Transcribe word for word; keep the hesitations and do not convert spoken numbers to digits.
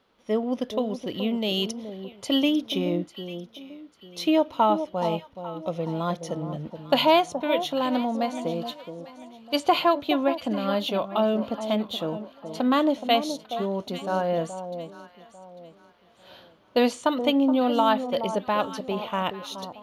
all the tools that you need to lead you to your pathway of enlightenment. The Hare Spiritual Animal message is to help you recognize your own potential to manifest your desires. There is something in your life that is about to be hatched.